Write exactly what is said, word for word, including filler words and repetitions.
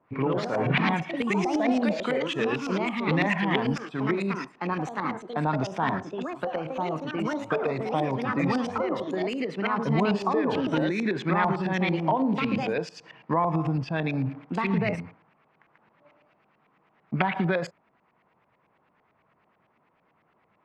people also had these same scriptures in their hands to read and understand, and understand, but they failed to do so. But they failed to do so. The leaders were now turning on Jesus. The leaders were now turning on Jesus rather than turning to him. Back in verse